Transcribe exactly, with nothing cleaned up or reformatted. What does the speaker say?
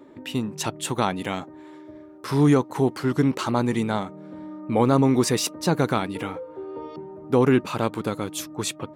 핀 잡초가 아니라 부옇고 붉은 밤하늘이나 머나먼 곳의 십자가가 아니라 너를 바라보다가 죽고 싶었다.